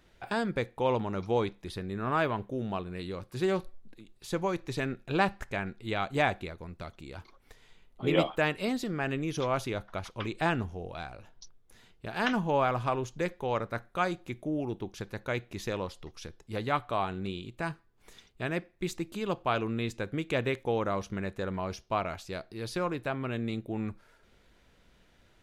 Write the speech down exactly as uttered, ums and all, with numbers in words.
M P kolme voitti sen, niin on aivan kummallinen jo, että se, jo, se voitti sen lätkän ja jääkiekon takia. Oh, Nimittäin joo. ensimmäinen iso asiakas oli N H L. Ja N H L halusi dekoodata kaikki kuulutukset ja kaikki selostukset ja jakaa niitä. Ja ne pisti kilpailun niistä, että mikä dekoodausmenetelmä olisi paras. Ja, ja se oli tämmöinen niin kuin